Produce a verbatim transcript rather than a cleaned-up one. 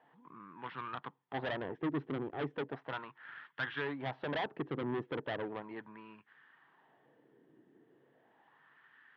možno na to pozerané aj z tejto strany, aj z tejto strany. Takže ja som rád, keď sa tam nestretávajú len jedni